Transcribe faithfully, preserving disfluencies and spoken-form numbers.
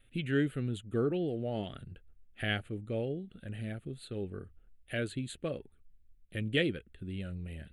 He drew from his girdle a wand, half of gold and half of silver, as he spoke, and gave it to the young man.